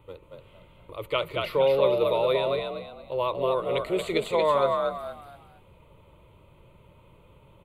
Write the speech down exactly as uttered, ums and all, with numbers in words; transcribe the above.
I've got control over the volume a lot more. An acoustic guitar